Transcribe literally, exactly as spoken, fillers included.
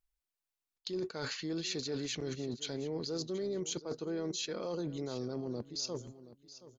"Kilka chwil siedzieliśmy w milczeniu, ze zdumieniem przypatrując się oryginalnemu napisowi."